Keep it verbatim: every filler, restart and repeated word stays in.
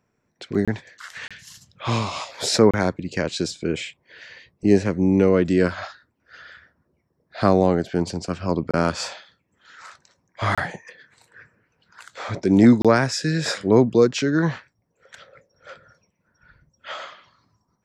It's weird. Oh, I'm so happy to catch this fish. You guys have no idea how long it's been since I've held a bass. Alright. With the new glasses, low blood sugar.